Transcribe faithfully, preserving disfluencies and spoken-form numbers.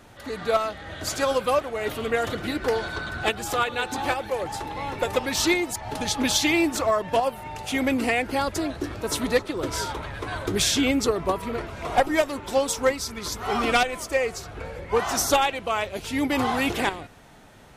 Could uh, steal the vote away from the American people and decide not to count votes. That the machines, the machines are above human hand counting. That's ridiculous. Machines are above human. Every other close race in, these, in the United States was decided by a human recount.